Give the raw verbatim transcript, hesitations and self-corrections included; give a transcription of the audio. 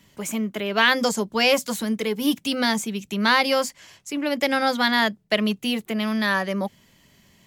pues entre bandos opuestos o entre víctimas y victimarios. Simplemente no nos van a permitir tener una democracia